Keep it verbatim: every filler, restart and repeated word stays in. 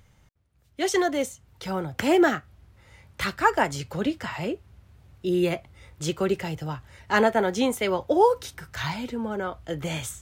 吉野です。今日のテーマ、たかが自己理解？いいえ、自己理解とはあなたの人生を大きく変えるものです。